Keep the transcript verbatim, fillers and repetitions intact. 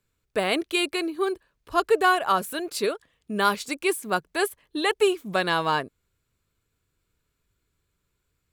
PAN کیکن ہُنٛد پھۄکہٕ دار آسُن چھُ ناشتہٕ کس وقتس لطیف بناوان۔